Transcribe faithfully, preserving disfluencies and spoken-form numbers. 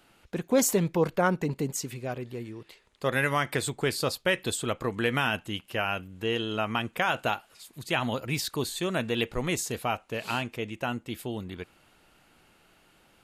Per questo è importante intensificare gli aiuti. Torneremo anche su questo aspetto e sulla problematica della mancata, usiamo, riscossione delle promesse fatte anche di tanti fondi.